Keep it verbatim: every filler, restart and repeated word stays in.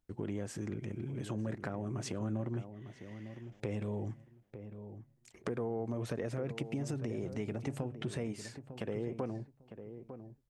categorías, el- el- es un mercado demasiado enorme, pero, pero me gustaría saber qué piensas de, de Grand Theft Auto seis. Cree, bueno,